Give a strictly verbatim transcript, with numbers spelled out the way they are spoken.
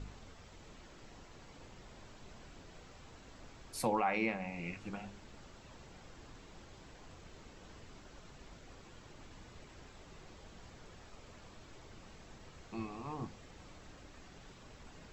โซลไลท์อะไรใช่ไหมอืม